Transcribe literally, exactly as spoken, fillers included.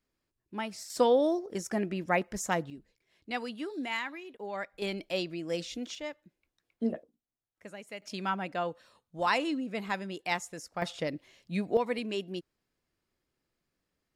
My soul is going to be right beside you. Now, were you married or in a relationship? No. Because I said to you, Mom, I go, why are you even having me ask this question? You already made me